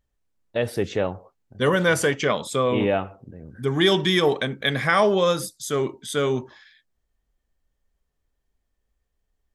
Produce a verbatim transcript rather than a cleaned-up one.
S H L. They were in the S H L. So yeah, the real deal. And and how was so so